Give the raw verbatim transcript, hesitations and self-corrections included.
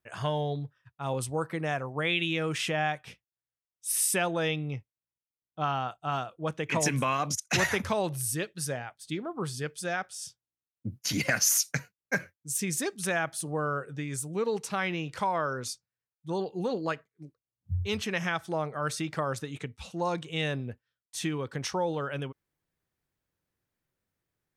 at home. I was working at a Radio Shack selling uh uh what they called and bobs what they called zip zaps. Do you remember zip zaps? Yes. See, zip zaps were these little tiny cars, little little like inch and a half long R C cars that you could plug in to a controller, and they would